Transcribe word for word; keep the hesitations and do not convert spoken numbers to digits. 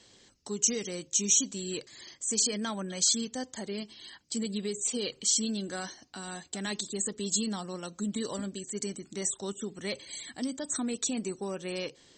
Kujure Jushidi Seshe Nawana Shita Tare Chinibese Shininga Kanaki Kesa Piji Nalola Gundu Olympic City Desco Subre Anita Tame Kendi Gore